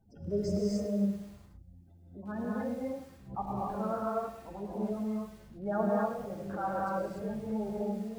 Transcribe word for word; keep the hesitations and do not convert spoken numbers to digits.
Lucy, behind her, up on the car, away from him, yelled out to the car to the